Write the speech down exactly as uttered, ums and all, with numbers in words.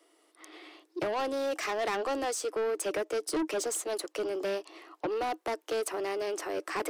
영원히 강을 안 건너시고 제 곁에 쭉 계셨으면 좋겠는데 엄마 아빠께 전하는 저의 가득